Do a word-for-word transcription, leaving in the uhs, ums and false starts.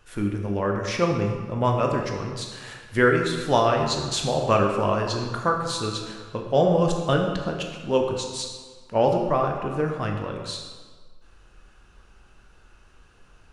Food in the larder show me, among other joints, various flies and small butterflies and carcasses of almost untouched locusts, all deprived of their hind legs.